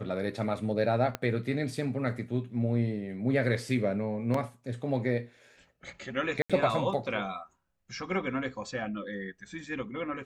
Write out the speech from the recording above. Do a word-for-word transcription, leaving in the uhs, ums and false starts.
pues la derecha más moderada, pero tienen siempre una actitud muy, muy agresiva, ¿no? No, es como que... Es que no les que queda otra. Yo creo que no les... O sea, no, eh, te soy sincero, creo que no les